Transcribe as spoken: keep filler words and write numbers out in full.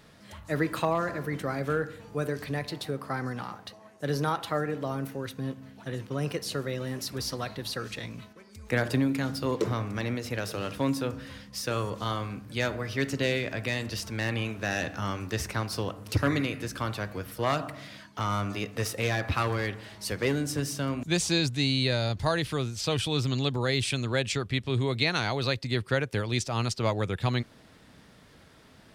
Every car, every driver, whether connected to a crime or not. That is not targeted law enforcement. That is blanket surveillance with selective searching. Good afternoon, Council. Um, my name is Girasol Alfonso. So, um, yeah, we're here today, again, just demanding that um, this council terminate this contract with Flock, um, the, this A I-powered surveillance system. This is the uh, Party for Socialism and Liberation, the red shirt people who, again, I always like to give credit. They're at least honest about where they're coming